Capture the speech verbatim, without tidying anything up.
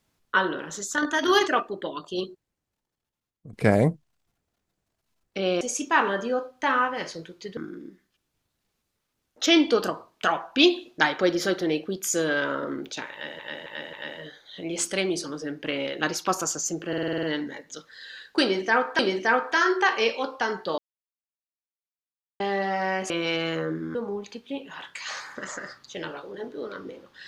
Allora, sessantadue troppo pochi. Ok. E se si parla di ottave, sono tutte e due. cento tro- troppi. Dai, poi di solito nei quiz, ehm, cioè, eh, gli estremi sono sempre, la risposta sta sempre nel mezzo. Quindi tra ottanta, tra ottanta e ottantotto. Eh, se- due multipli, porca, ce n'avrà una in più, una in meno.